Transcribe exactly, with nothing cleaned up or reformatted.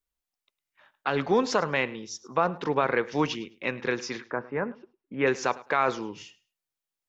Alguns armenis van trobar refugi entre els circassians i els abkhazos.